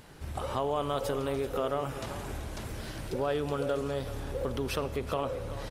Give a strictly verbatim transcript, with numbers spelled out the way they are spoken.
हवा ना चलने के कारण वायुमंडल में प्रदूषण के कण